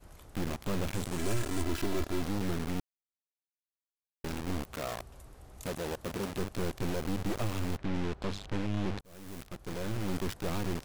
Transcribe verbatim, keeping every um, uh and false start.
لما قال حزب الله أنه شنت هجوما بالموقع هذا وقد ردت تل أبيب بأعنف قصف مدفعي حتى الآن منذ اشتعال